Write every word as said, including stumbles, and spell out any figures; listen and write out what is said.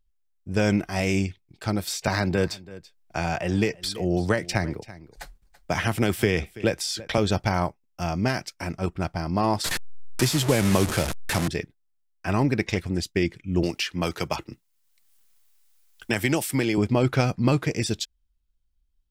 than a kind of standard uh, ellipse or rectangle. But have no fear, let's close up our uh, matte and open up our mask. This is where Mocha comes in. And I'm going to click on this big Launch Mocha button. Now, if you're not familiar with Mocha, Mocha is a